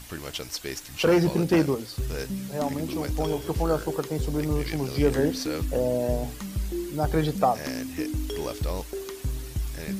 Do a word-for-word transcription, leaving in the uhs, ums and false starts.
pretty much on space to três e trinta e dois. Realmente o, pão, o que o Pão de Açúcar tem subido nos últimos dias aí so. é inacreditável. And hit the left alt. And